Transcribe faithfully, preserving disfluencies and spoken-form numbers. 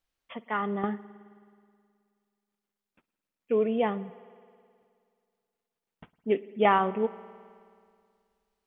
ชะการนะรู้หรือยังหยุดยาวรุก